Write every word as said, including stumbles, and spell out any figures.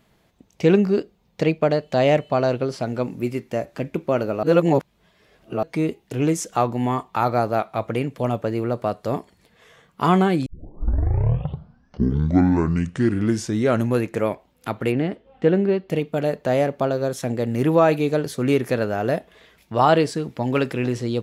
தெலுங்கு திரைப்பட தயாரிப்பாளர்கள் சங்கம் விதித்த கட்டுப்பாடுகள் தெலுங்கு ரிலீஸ் ஆகுமா ஆகாதா அப்படின்னு போன பதிவில் பார்த்தோம். ஆனால் பொங்கல் அன்னைக்கு ரிலீஸ் செய்ய அனுமதிக்கிறோம் அப்படின்னு தெலுங்கு திரைப்பட தயாரிப்பாளர்கள் சங்க நிர்வாகிகள் சொல்லியிருக்கிறதால வாரிசு பொங்கலுக்கு ரிலீஸ் செய்ய